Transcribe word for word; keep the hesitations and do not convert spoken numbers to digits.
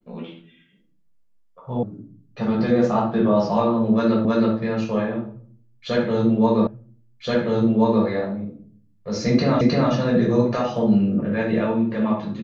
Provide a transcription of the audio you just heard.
قول. هو الكافيتيريا ساعات بيبقى أسعارها مبالغ مبالغ فيها شوية، بشكل غير مبرر، بشكل غير مبرر يعني. بس يمكن يمكن عشان الإيجار بتاعهم غالي أوي، الجامعة بتدي